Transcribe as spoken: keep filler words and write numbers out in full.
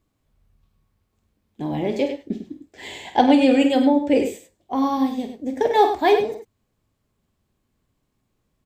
No matter you. And when you ring a moped, oh, you, they got no point.